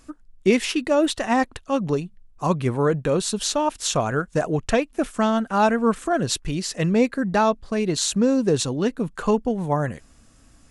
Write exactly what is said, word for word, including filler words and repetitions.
If she goes to act ugly, I'll give her a dose of soft solder that will take the frown out of her frontispiece and make her dial plate as smooth as a lick of copal varnish.